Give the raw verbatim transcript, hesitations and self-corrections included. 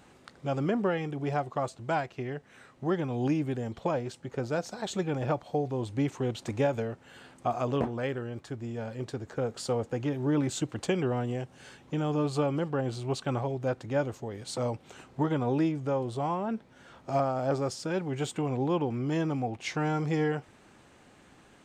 Now the membrane that we have across the back here, we're going to leave it in place because that's actually going to help hold those beef ribs together uh, a little later into the uh, into the cook. So if they get really super tender on you, you know, those uh, membranes is what's going to hold that together for you. So we're going to leave those on. Uh, as I said, we're just doing a little minimal trim here.